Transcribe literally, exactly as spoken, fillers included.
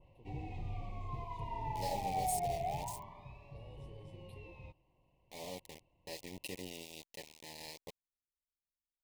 لا الممثل الممثل اه جيم كيري. اه كان جيم كيري كان